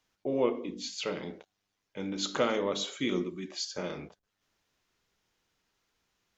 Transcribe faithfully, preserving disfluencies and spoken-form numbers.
all its strength, and the sky was filled with sand.